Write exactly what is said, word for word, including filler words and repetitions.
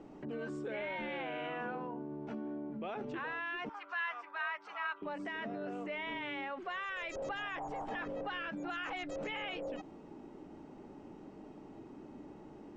do céu. Bate, bate, bate, bate, bate na porta do céu. Vai, bate, safado, arrepende.